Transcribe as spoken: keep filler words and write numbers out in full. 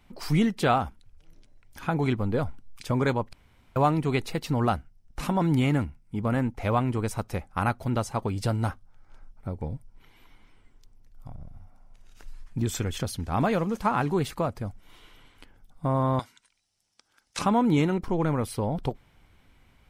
구 일자 한국일보인데요. 정글의 법, 대왕조개 채취 논란, 탐험 예능, 이번엔 대왕조개 사태, 아나콘다 사고 잊었나? 라고 어, 뉴스를 실었습니다. 아마 여러분들 다 알고 계실 것 같아요. 어, 탐험 예능 프로그램으로서 독,